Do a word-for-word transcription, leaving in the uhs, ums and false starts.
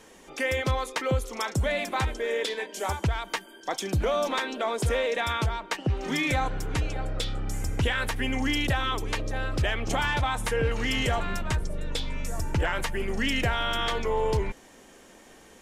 Game, I was close to my grave, I fell in a trap. But you know, man, don't stay down. We up, can't spin we down. Them drivers still we up, can't spin we down, no.